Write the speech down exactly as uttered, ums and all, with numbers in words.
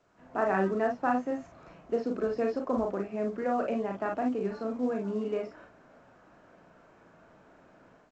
para algunas fases de su proceso, como por ejemplo en la etapa en que ellos son juveniles